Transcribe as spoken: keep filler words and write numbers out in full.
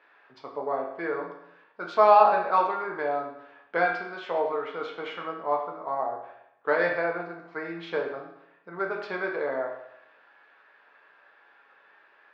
into the wide field, and saw an elderly man, bent in the shoulders as fishermen often are, gray-headed and clean-shaven, and with a timid air.